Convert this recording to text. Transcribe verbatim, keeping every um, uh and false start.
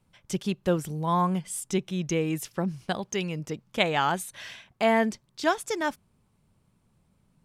to keep those long, sticky days from melting into chaos, and just enough